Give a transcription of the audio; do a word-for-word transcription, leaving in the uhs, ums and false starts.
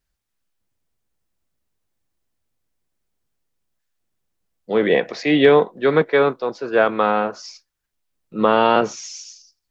Muy bien, pues sí, yo, yo me quedo entonces ya más, más.